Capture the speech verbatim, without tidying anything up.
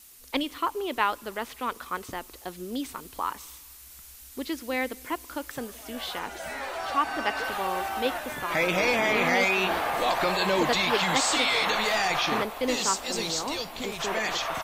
And he taught me about the restaurant concept of mise en place, which is where the prep cooks and the sous chefs chop the vegetables, make the sauce. Hey, hey, hey, hey! Welcome to No D Q C A W Action. And then finish this off the is meal a steel cage match.